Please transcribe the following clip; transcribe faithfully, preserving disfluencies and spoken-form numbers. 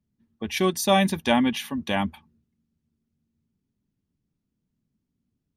but showed signs of damage from damp.